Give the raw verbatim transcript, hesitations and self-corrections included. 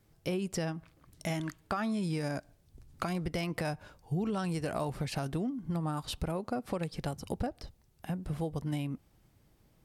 eten. En kan je, je, kan je bedenken hoe lang je erover zou doen, normaal gesproken, voordat je dat op hebt? He, bijvoorbeeld neem